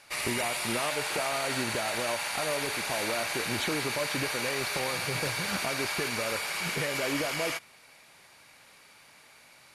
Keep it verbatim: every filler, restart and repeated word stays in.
You got the novice guys, you've got, well, I don't know what you call Wes. I'm sure there's a bunch of different names for him. I'm just kidding, brother. And uh, you got Mike